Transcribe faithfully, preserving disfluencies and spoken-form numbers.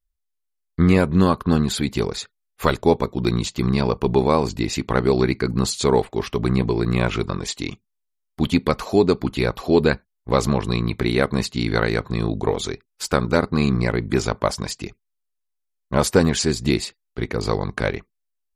Ни одно окно не светилось. Фалько, покуда не стемнело, побывал здесь и провел рекогносцировку, чтобы не было неожиданностей. Пути подхода, пути отхода, возможные неприятности и вероятные угрозы. Стандартные меры безопасности. «Останешься здесь», — приказал он Кари.